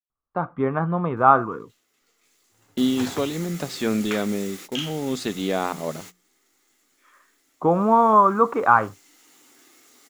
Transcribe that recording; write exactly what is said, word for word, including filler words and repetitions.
Estas piernas no me da luego. Y su alimentación, dígame, ¿cómo sería ahora? Como lo que hay.